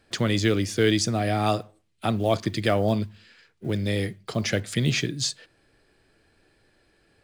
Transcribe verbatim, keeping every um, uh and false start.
twenties, early thirties, and they are unlikely to go on when their contract finishes.